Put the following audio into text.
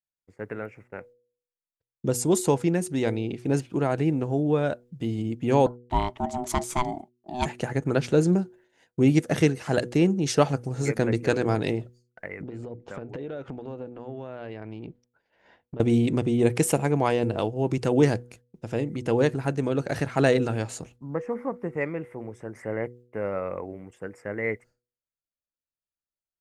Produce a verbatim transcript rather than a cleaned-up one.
المسلسلات اللي انا شفتها. بس بص، هو في ناس بي يعني في ناس بتقول عليه ان هو بي بيقعد طول المسلسل يحكي حاجات ملهاش لازمه، ويجي في اخر حلقتين يشرح لك المسلسل جايب كان لك بيتكلم عن جو. ايه. ايوه بالظبط. فانت ايه رايك في الموضوع ده، ان هو يعني ما بي ما بيركزش على حاجه معينه، او هو بيتوهك، انت فاهم، بيتوهك لحد ما يقول لك اخر حلقه ايه اللي هيحصل. بشوفها بتتعمل في مسلسلات آه، ومسلسلات